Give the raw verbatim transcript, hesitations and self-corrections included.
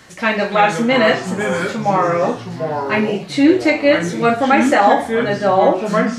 It's kind of last minute, minute tomorrow. tomorrow. I need two tickets, one for myself, an adult.